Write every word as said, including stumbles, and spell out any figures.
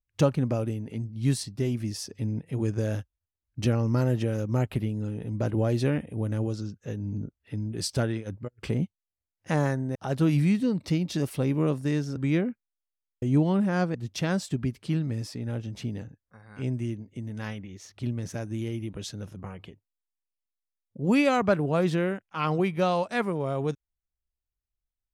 talking about in, in U C Davis in with a general manager marketing in Budweiser when I was in, in studying at Berkeley. And I thought, if you don't change the flavor of this beer, you won't have the chance to beat Quilmes in Argentina uh-huh. in the in the nineties. Quilmes had the eighty percent of the market. We are Budweiser, and we go everywhere with